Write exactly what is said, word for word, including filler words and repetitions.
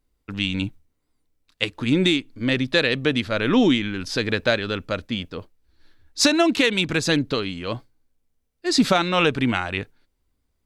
Salvini. E quindi meriterebbe di fare lui il segretario del partito. Se non che mi presento io. E si fanno le primarie.